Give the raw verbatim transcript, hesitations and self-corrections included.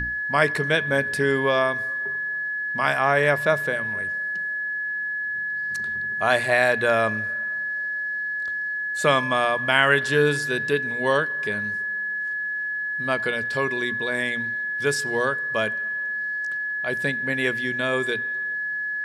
my commitment to uh, my I F F family. I had um, some uh, marriages that didn't work, and I'm not going to totally blame this work, but I think many of you know that